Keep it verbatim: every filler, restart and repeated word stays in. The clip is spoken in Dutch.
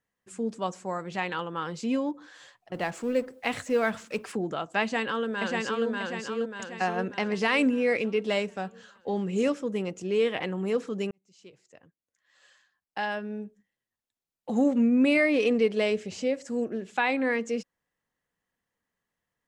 voelt wat voor, we zijn allemaal een ziel. Uh, daar voel ik echt heel erg, ik voel dat. Wij zijn allemaal, zijn ziel, allemaal, zijn ziel. allemaal um, En we zijn hier in dit leven om heel veel dingen te leren en om heel veel dingen te shiften. Um, hoe meer je in dit leven shift, hoe fijner het is